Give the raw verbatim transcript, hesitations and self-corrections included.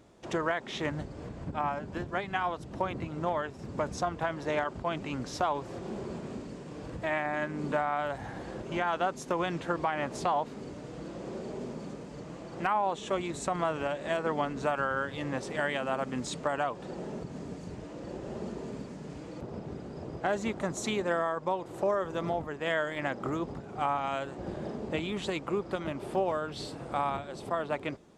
direction. Uh, right now it's pointing north, but sometimes they are pointing south. And uh, yeah, that's the wind turbine itself. Now I'll show you some of the other ones that are in this area that have been spread out. As you can see, there are about four of them over there in a group. Uh, they usually group them in fours, uh, as far as I can